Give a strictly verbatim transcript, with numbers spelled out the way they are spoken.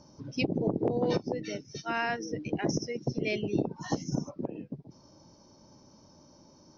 qui proposent des phrases à ceux qui les lisent.